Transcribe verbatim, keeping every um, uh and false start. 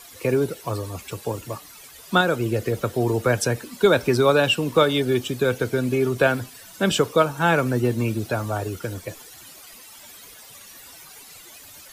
került azonos csoportba. Mára véget ért a Pólópercek. Következő adásunkkal jövő csütörtökön délután, nem sokkal háromnegyed négy után várjuk Önöket.